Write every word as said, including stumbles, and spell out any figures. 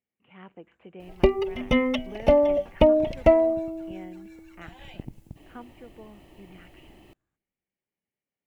Catholics today, my friends, live in comfortable in action. Comfortable in action.